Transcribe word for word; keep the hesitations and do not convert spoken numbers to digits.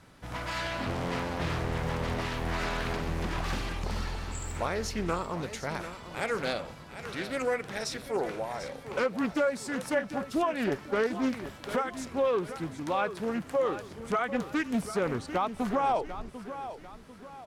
Why is he not on the track? I don't know. He's been running past you for a while. Every day since April twentieth, baby. Track's closed till July twenty-first. Dragon Fitness Center's got the route.